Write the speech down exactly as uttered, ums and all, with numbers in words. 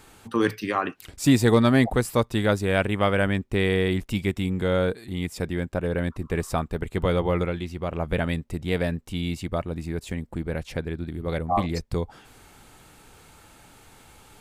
verticali. Sì, secondo me in quest'ottica si arriva veramente, il ticketing inizia a diventare veramente interessante, perché poi dopo allora lì si parla veramente di eventi, si parla di situazioni in cui per accedere tu devi pagare un biglietto.